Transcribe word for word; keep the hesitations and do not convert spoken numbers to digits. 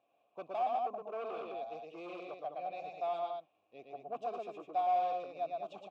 Contábamos con un problema, es que los camiones estaban eh, con muchas dificultades, tenían muchas